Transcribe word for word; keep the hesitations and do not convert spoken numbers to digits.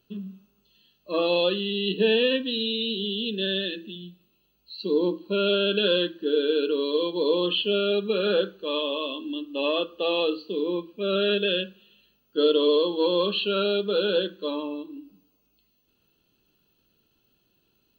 आई है विनती सुफल करो वो सब काम दाता सुफल करो वो सब काम।